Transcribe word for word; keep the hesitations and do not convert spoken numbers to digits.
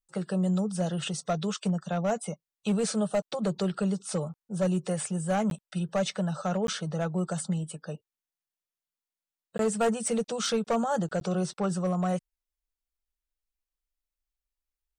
несколько минут зарывшись в подушки на кровати и высунув оттуда только лицо, залитое слезами, перепачкано хорошей дорогой косметикой. Производители туши и помады, которые использовала моя